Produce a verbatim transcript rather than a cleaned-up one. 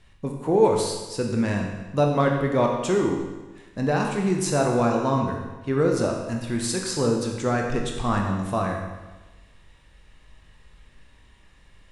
"Of course," said the man, "that might be got too." And after he had sat a while longer, he rose up and threw six loads of dry pitch pine on the fire.